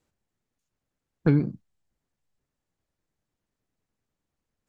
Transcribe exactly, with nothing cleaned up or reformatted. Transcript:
El-